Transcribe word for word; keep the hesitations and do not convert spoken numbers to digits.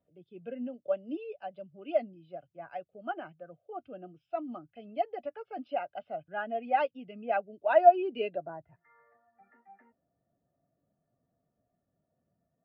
da ke birnin Kwanni a jamhuriyar Nijar ya aiko mana da rahoto na musamman kan yadda ta kasance a ƙasar ranar yaƙi da miyagun ƙwayoyi da ya gabata.